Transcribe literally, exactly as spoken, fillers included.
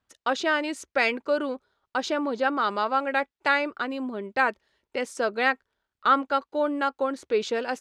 अशें आनी स्पेंड करूं अशें म्हज्या मामा वांगडा टायम आनी म्हणटात ते सगळ्यांक आमकां कोण ना कोण स्पेशल आसता